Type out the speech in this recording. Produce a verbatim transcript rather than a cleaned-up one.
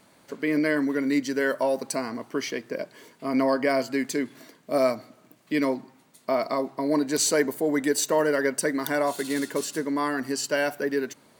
for being there, and we're going to need you there all the time. I appreciate that. I know our guys do too. Uh, you know, uh, I, I want to just say before we get started, I got to take my hat off again to Coach Stiegelmeier and his staff. They did a